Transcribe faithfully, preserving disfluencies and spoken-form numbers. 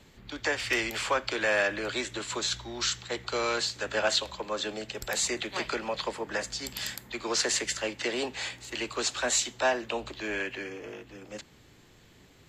Tout à fait. Une fois que la, le risque de fausse couche précoce, d'aberration chromosomique est passé, de décollement trophoblastique, de grossesse extra-utérine, c'est les causes principales donc de, de, de